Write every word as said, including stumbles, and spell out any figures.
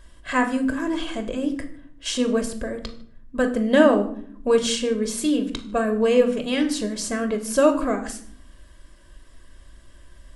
"Have you got a headache?" she whispered. But the "no," which she received by way of answer, sounded so cross.